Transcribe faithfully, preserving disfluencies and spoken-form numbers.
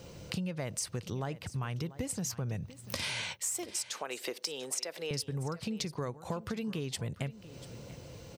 events with like-minded businesswomen. Since twenty fifteen, Stephanie has been working to grow corporate engagement and